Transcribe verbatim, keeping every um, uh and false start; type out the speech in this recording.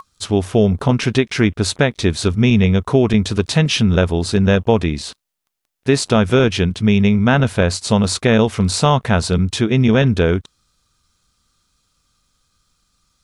will form contradictory perspectives of meaning according to the tension levels in their bodies. This divergent meaning manifests on a scale from sarcasm to innuendo.